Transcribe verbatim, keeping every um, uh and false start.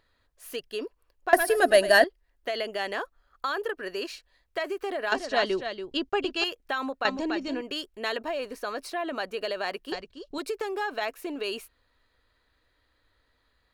సిక్కిం, పశ్చిమ బెంగాల్, తెలంగాణ, ఆంధ్రప్రదేశ్ తదితర రాష్ట్రాలు ఇప్పటికే తాము పద్దెనిమిది నుండి నలభై ఐదు సంవత్సరాల మధ్యగల వారికి ఉచితంగా వాక్సిన్ వేయిస్తున్నాయి.